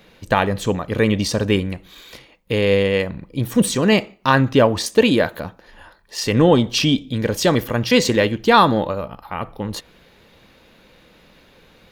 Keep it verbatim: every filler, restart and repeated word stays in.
Italia, insomma, il Regno di Sardegna, eh, in funzione anti-austriaca. Se noi ci ingraziamo i francesi, li aiutiamo eh, a conseguire